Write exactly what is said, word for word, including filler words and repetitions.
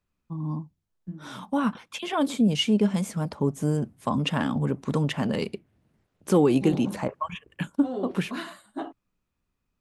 哦，嗯。哇，听上去你是一个很喜欢投资房产或者不动产的，作为一个理不财方式的人，不，不是？